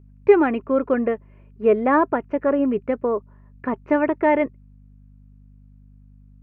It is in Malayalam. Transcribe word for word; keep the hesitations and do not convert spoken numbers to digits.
ഒറ്റ മണിക്കൂർ കൊണ്ട് എല്ലാ പച്ചക്കറിയും വിറ്റപ്പോ കച്ചവടക്കാരൻ